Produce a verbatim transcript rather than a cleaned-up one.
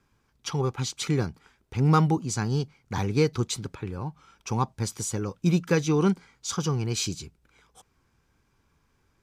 천구백팔십칠 년 백만 부 이상이 날개에 돋친 듯 팔려 종합 베스트셀러 일 위까지 오른 서정인의 시집